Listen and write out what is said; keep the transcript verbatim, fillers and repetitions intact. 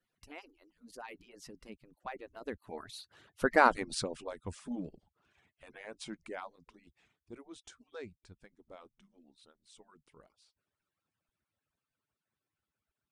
D'Artagnan, whose ideas had taken quite another course, forgot himself like a fool, and answered gallantly that it was too late to think about duels and sword thrusts.